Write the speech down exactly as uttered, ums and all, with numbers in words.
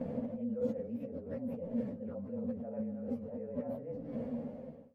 en los servicios de urgencia del complejo hospitalario universitario de Cáceres.